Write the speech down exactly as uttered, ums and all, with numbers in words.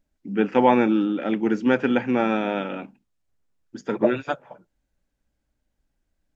بال- طبعا الالجوريزمات اللي احنا مستخدمينها.